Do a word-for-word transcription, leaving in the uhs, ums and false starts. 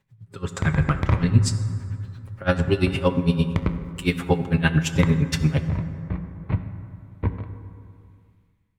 those time in my twenties, but has really helped me give hope and understanding to my